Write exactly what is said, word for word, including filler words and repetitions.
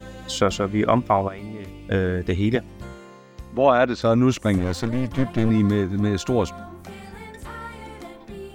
Så, så vi omfavner egentlig øh, det hele. Hvor er det så? Nu springer jeg så lige dybt ind i med, med stor